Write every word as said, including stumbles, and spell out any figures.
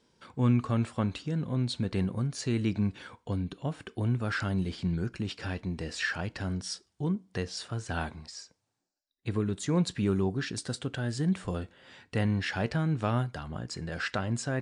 und konfrontieren uns mit den unzähligen und oft unwahrscheinlichen Möglichkeiten des Scheiterns und des Versagens. Evolutionsbiologisch ist das total sinnvoll, denn Scheitern war damals in der Steinzeit